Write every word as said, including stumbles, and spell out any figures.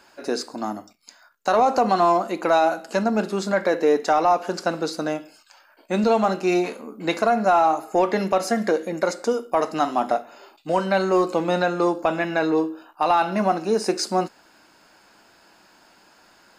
చేసుకున్నాను. తర్వాత మనం ఇక్కడ కింద మీరు చూసినట్టయితే చాలా ఆప్షన్స్ కనిపిస్తున్నాయి. ఇందులో మనకి నికరంగా ఫోర్టీన్ పర్సెంట్ ఇంట్రెస్ట్ పడుతుంది అనమాట. మూడు నెలలు, తొమ్మిది నెలలు, పన్నెండు నెలలు అలా అన్నీ మనకి సిక్స్ మంత్స్